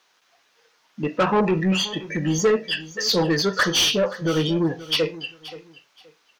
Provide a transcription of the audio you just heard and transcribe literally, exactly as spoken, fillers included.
Les parents d'August Kubizek sont des Autrichiens d'origine tchèque.